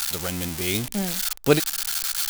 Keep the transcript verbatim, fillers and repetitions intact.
the renminbi. Mm. But it